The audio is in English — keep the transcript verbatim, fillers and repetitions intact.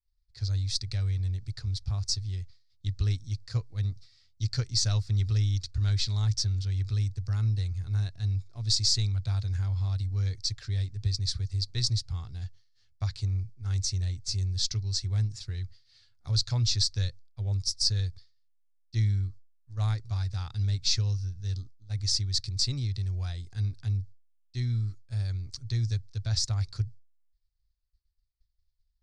because I used to go in and it becomes part of you. You bleed, you cut when you cut yourself and you bleed promotional items, or you bleed the branding. And I, and obviously seeing my dad and how hard he worked to create the business with his business partner back in nineteen eighty and the struggles he went through, I was conscious that I wanted to do right by that and make sure that the legacy was continued in a way, and and do um, do the the best I could